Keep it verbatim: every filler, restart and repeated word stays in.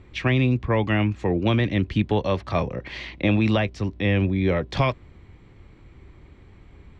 training program for women and people of color. And we like to, and we are taught